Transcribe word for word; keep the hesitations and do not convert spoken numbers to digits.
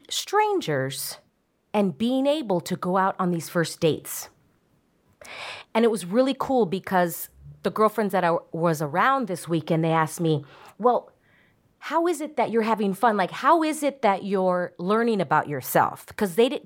strangers and being able to go out on these first dates. And it was really cool because the girlfriends that I was around this weekend, they asked me, well, how is it that you're having fun? Like, how is it that you're learning about yourself? Because they did,